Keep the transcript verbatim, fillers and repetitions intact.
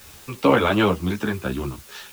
el año dos mil treinta y uno.